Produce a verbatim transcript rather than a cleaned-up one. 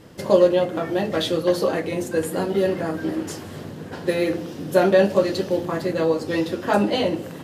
colonial government, but she was also against the Zambian government, the Zambian political party that was going to come in.